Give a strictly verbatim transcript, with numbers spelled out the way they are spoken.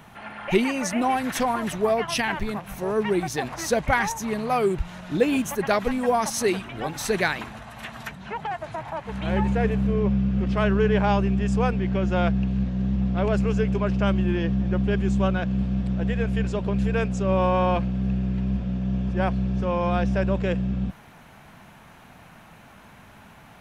He is nine times world champion for a reason. Sebastian Loeb leads the W R C once again. I decided to, to try really hard in this one because uh, I was losing too much time in the, in the previous one. I, I didn't feel so confident, so yeah, so I said, okay,